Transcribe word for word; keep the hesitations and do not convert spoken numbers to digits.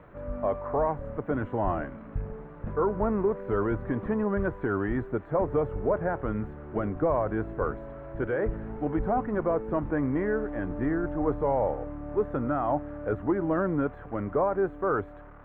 Across the finish line. Erwin Lutzer is continuing a series that tells us what happens when God is first. Today, we'll be talking about something near and dear to us all. Listen now as we learn that when God is first,